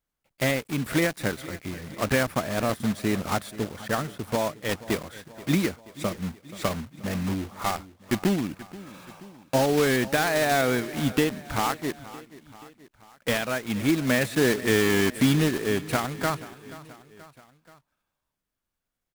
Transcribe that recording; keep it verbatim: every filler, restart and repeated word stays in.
af en flertalsregering, og derfor er der sådan set en ret stor chance for, at det også bliver sådan, som man nu har bebudet. Og øh, der er øh, i den pakke er der en hel masse øh, fine øh, tanker,